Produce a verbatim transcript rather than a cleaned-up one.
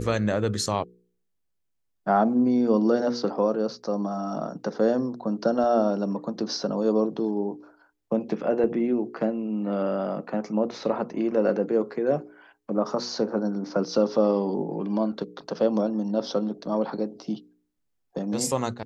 فان ادبي صعب. يا عمي والله نفس الحوار يا اسطى، ما انت فاهم. كنت انا لما كنت في الثانويه برضو كنت في ادبي، وكان آه، كانت المواد الصراحه تقيله الادبيه وكده. بالاخص كان الفلسفه والمنطق، انت فاهم، وعلم النفس وعلم الاجتماع والحاجات دي، يا اسطى فاهمني. انا